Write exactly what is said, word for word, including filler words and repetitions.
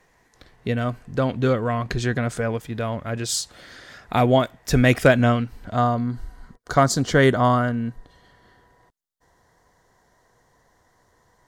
You know, don't do it wrong because you're going to fail if you don't. I just, I want to make that known. Um, concentrate on